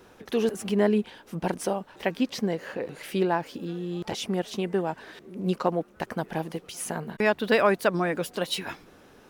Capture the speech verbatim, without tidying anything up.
którzy zginęli w bardzo tragicznych chwilach i ta śmierć nie była nikomu tak naprawdę pisana. Ja tutaj ojca mojego straciłam.